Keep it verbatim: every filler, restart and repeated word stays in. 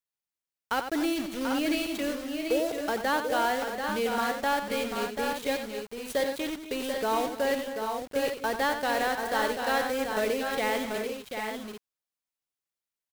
अपने जूनियर ओम अदाकार निर्माता ते निर्देशक सचिन पिलगांवकर ते अदाकारा सारिका दे बड़े शैल